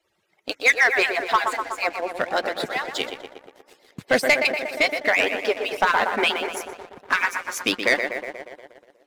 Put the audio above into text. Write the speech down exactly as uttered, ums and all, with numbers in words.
You're being a positive example for others around you. For second and fifth grade, give me five means. I, as a speaker,